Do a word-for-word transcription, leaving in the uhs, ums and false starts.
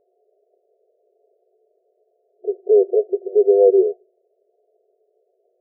Ты что, я просто тебе говорил.